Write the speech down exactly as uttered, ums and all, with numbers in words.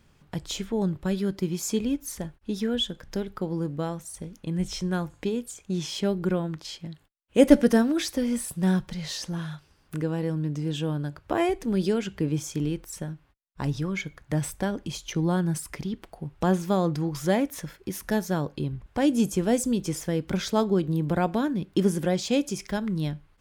Отчего он поет и веселится, ежик только улыбался и начинал петь еще громче. «Это потому, что весна пришла», — говорил медвежонок, — «поэтому ежик и веселится». А ежик достал из чулана скрипку, позвал двух зайцев и сказал им: «Пойдите, возьмите свои прошлогодние барабаны и возвращайтесь ко мне».